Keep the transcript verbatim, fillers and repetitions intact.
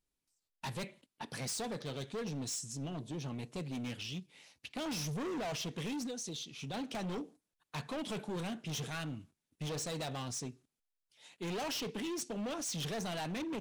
avec, après ça, avec le recul, je me suis dit, mon Dieu, j'en mettais de l'énergie. Puis quand je veux lâcher prise, là, c'est, je suis dans le canot, à contre-courant, puis je rame, puis j'essaye d'avancer. Et lâcher prise, pour moi, si je reste dans la même